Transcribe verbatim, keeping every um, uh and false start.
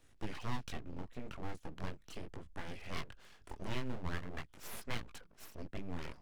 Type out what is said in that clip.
They halted, looking towards the blunt cape of Bray Head, the line the water like the snout of a sleeping whale.